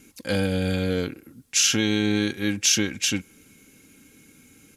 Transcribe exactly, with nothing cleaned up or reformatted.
Czy, czy, czy